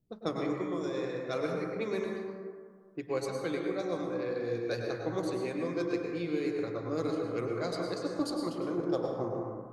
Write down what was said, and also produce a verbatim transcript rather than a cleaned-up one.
También como de, tal vez de crímenes, tipo esas películas donde te estás como siguiendo a un detective y tratando de resolver un caso. Esas cosas me suelen gustar bastante.